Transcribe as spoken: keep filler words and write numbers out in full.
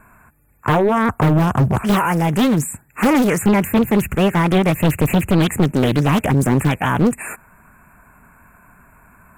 Aua, aua, aua. Ja, allerdings. Hallo, hier ist hundertfünf im Spreeradio, der fünfzig fünfzig Mix mit Lady Light am Sonntagabend.